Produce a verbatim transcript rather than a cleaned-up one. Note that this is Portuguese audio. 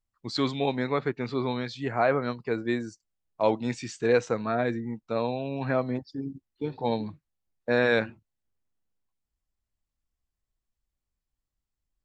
os seus momentos, como eu falei, tem os seus momentos de raiva mesmo, que às vezes alguém se estressa mais, então realmente não tem como. É,